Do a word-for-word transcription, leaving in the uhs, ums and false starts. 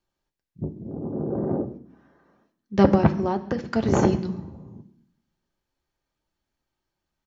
добавь латте в корзину